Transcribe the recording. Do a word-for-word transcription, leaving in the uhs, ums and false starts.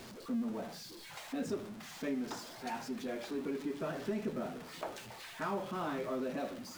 from the west. That's a famous passage, actually, but if you th- think about it, how high are the heavens?